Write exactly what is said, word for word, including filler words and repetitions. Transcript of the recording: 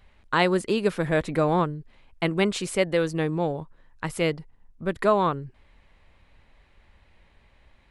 I was eager for her to go on, and when she said there was no more, I said, "But go on."